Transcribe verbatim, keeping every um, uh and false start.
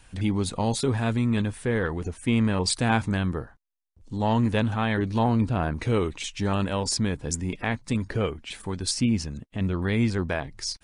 He was also having an affair with a female staff member. Long then hired longtime coach John L. Smith as the acting coach for the season, and the Razorbacks